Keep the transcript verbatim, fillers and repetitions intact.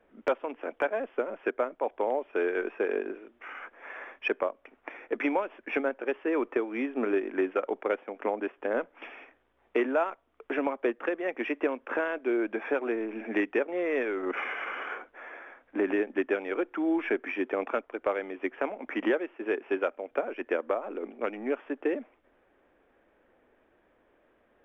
personne ne s'intéresse, hein, c'est pas important, c'est, c'est, je sais pas. Et puis moi, je m'intéressais au terrorisme, les, les opérations clandestines, et là, je me rappelle très bien que j'étais en train de, de faire les, les derniers... Euh, Les, les, les dernières retouches, et puis j'étais en train de préparer mes examens, et puis il y avait ces, ces attentats, j'étais à Bâle, dans l'université,